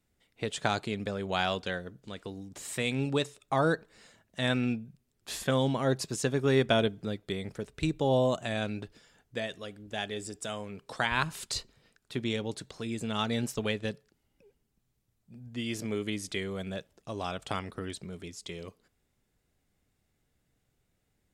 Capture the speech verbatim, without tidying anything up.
Hitchcocky and Billy Wilder, like a thing with art and film art specifically, about it like being for the people, and that like that is its own craft to be able to please an audience the way that these movies do and that a lot of Tom Cruise movies do.